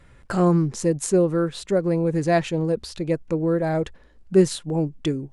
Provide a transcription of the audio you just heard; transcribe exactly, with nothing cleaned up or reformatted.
"Come," said Silver, struggling with his ashen lips to get the word out. "This won't do.